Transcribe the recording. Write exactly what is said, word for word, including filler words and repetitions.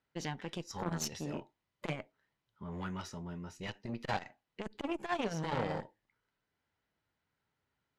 じゃん、やっぱり結婚式って。思います思います。やってみたい。やってみたいよね。